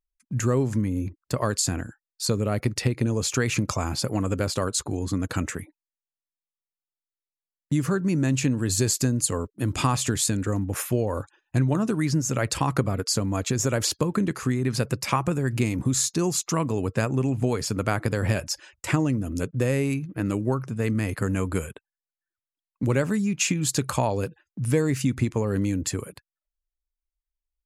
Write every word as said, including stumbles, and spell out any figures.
drove me to Art Center so that I could take an illustration class at one of the best art schools in the country. You've heard me mention resistance or imposter syndrome before, and one of the reasons that I talk about it so much is that I've spoken to creatives at the top of their game who still struggle with that little voice in the back of their heads, telling them that they and the work that they make are no good. Whatever you choose to call it, very few people are immune to it.